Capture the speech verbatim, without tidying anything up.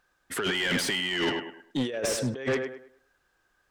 for the M C U. Yes, big